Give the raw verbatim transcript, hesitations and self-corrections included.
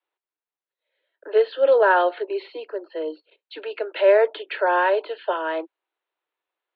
This would allow for these sequences to be compared to try to find